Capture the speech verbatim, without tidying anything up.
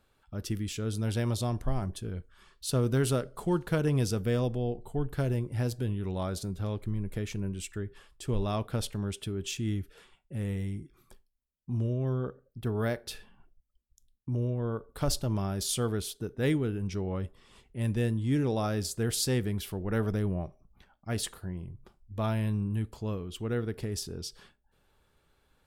uh, T V shows, and there's Amazon Prime too. So there's a cord cutting is available. Cord cutting has been utilized in the telecommunication industry to allow customers to achieve a more direct, more customized service that they would enjoy, and then utilize their savings for whatever they want. Ice cream, buying new clothes, whatever the case is.